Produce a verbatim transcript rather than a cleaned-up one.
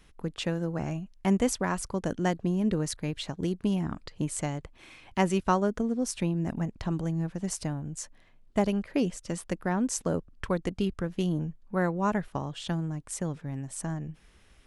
would show the way, and this rascal that led me into a scrape shall lead me out, he said, as he followed the little stream that went tumbling over the stones, that increased as the ground sloped toward the deep ravine, where a waterfall shone like silver in the sun.